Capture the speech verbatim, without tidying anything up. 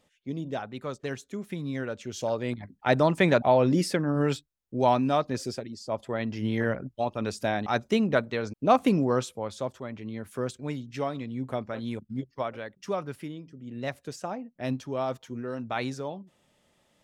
You need that because there's two things here that you're solving. I don't think that our listeners who are not necessarily software engineer won't understand. I think that there's nothing worse for a software engineer first when you join a new company or new project to have the feeling to be left aside and to have to learn by his own.